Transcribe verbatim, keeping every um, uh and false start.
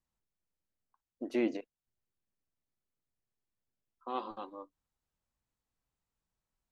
जी जी। हाँ हाँ हाँ।